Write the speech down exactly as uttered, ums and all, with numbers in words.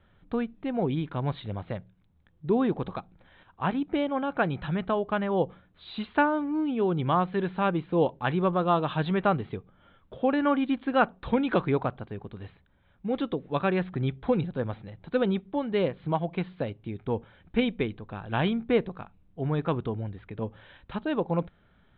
と言ってもいいかもしれません。どういうことか。アリペイの中に貯めたお金を資産運用に回せるサービスをアリババ側が始めたんですよ。これの利率がとにかく良かったということです。もうちょっと分かりやすく日本に例えますね。例えば日本でスマホ決済っていうと PayPay とか ラインペイ とか思い浮かぶと思うんですけど、例えばこの